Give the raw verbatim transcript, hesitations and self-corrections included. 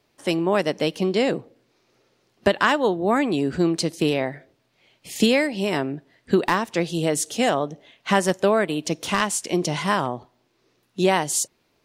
nothing more that they can do. But I will warn you whom to fear. Fear him who, after he has killed, has authority to cast into hell. Yes,